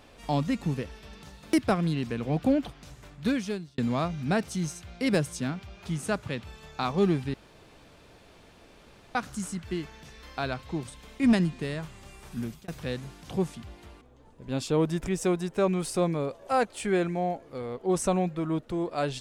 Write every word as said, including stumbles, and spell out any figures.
en découverte. Et parmi les belles rencontres, deux jeunes Génois, Mathis et Bastien, qui s'apprêtent à relever, participer à la course humanitaire, le quatre L Trophy. Eh bien, chères auditrices et auditeurs, nous sommes actuellement euh, au Salon de l'Auto à